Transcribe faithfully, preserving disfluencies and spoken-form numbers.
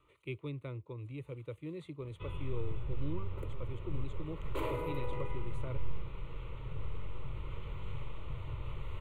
que cuentan con diez habitaciones y con espacio común, espacios comunes como cocina, espacio de estar